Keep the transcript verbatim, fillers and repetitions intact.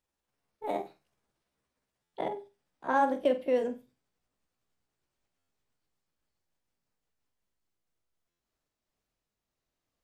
Eh, eh. Ağırlık yapıyorum.